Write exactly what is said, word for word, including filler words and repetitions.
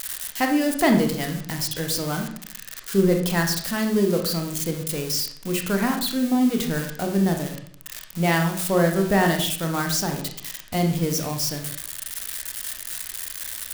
"Have you offended him?" asked Ursula, who had cast kindly looks on the thin face, which perhaps reminded her of another, now forever banished from our sight, and his also.